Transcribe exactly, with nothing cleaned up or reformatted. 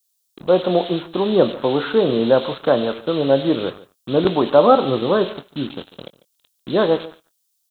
Поэтому инструмент повышения или опускания цены на бирже на любой товар называется фьючерсами. Я как